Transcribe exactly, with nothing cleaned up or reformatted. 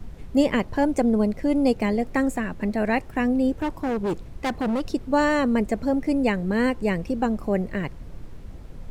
นี่อาจเพิ่มจำนวนขึ้นในการเลือกตั้งสหพันธรัฐครั้งนี้เพราะโควิดแต่ผมไม่คิดว่ามันจะเพิ่มขึ้นอย่างมากอย่างที่บางคนอาจ